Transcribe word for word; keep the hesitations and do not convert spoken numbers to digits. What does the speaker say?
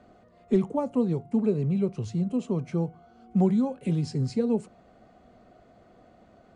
El cuatro de octubre de mil ochocientos ocho murió el licenciado